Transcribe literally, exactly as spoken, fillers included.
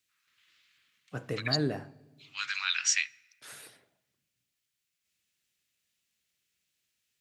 Guatemala. Guatemala, sí.